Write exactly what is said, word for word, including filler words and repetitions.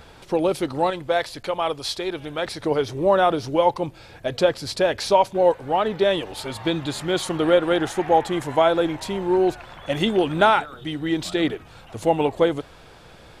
Prolific running backs to come out of the state of New Mexico has worn out his welcome at Texas Tech. Sophomore Ronnie Daniels has been dismissed from the Red Raiders football team for violating team rules, and he will not be reinstated. The former La Cueva